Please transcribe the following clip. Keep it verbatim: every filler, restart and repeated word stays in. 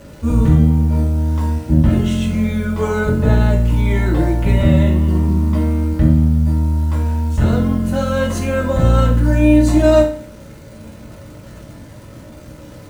Wish you were back here again. Sometimes your mind dreams you